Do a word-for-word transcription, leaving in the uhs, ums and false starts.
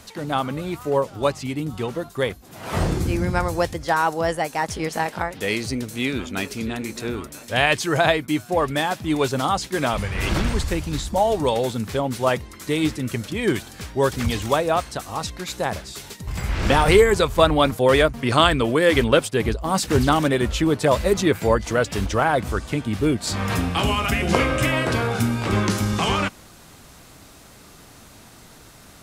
Oscar nominee for What's Eating Gilbert Grape. Do you remember what the job was that got you your SAG card? Dazed and Confused, nineteen ninety-two. That's right. Before Matthew was an Oscar nominee, he was taking small roles in films like Dazed and Confused, working his way up to Oscar status. Now here's a fun one for you. Behind the wig and lipstick is Oscar-nominated Chiwetel Ejiofor dressed in drag for Kinky Boots. I wanna be wicked.